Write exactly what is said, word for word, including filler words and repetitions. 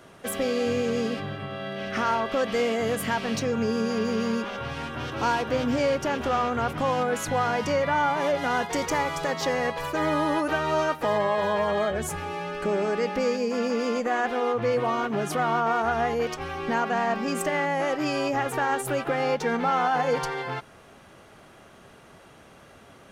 How could this happen to me? I've been hit and thrown, of course. Why did I not detect that ship through the Force? Could it be that Obi-Wan was right? Now that he's dead, he has vastly greater might.